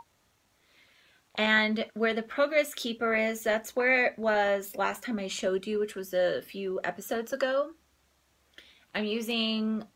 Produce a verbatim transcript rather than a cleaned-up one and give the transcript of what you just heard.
And where the Progress Keeper is, that's where it was last time I showed you, which was a few episodes ago. I'm using